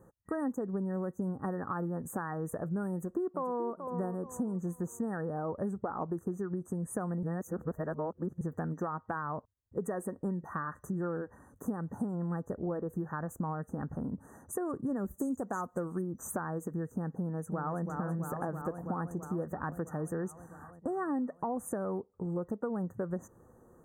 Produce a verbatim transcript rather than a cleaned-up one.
Granted, when you're looking at an audience size of millions of people, people, then it changes the scenario as well, because you're reaching so many minutes of profitable, because if them drop out, it doesn't impact your campaign like it would if you had a smaller campaign. So, you know, think about the reach size of your campaign as well in terms of the quantity of advertisers. And also look at the length of the